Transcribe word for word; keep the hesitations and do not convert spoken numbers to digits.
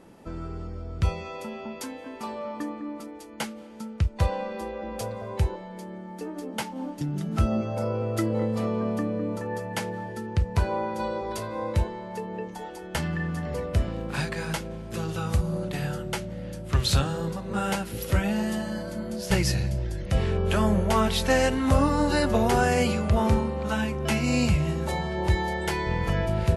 Some of my friends, they said, don't watch that movie, boy, you won't like the end.